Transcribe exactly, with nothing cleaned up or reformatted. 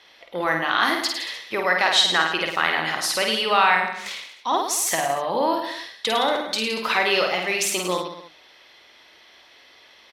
or not. Your workout should not be defined on how sweaty you are. Also, don't do cardio every single